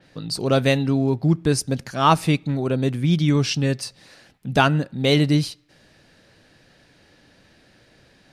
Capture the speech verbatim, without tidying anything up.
Oder wenn du gut bist mit Grafiken oder mit Videoschnitt, dann melde dich.